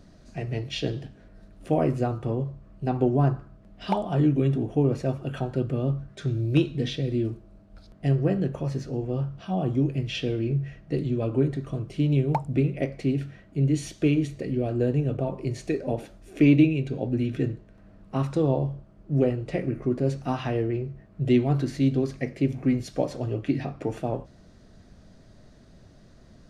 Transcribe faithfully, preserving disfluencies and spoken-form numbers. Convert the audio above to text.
I mentioned. For example, number one, how are you going to hold yourself accountable to meet the schedule? And when the course is over, how are you ensuring that you are going to continue being active in this space that you are learning about instead of fading into oblivion? After all, when tech recruiters are hiring, they want to see those active green spots on your GitHub profile.